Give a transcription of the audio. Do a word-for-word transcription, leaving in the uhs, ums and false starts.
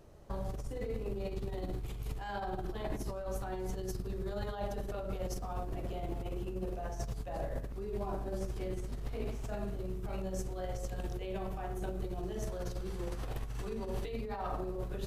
civic engagement, um, plant and soil sciences. We really like to focus on, again, making the best better. We want those kids to pick something from this list, and if they don't find something on this list, we will, we will figure out, we will push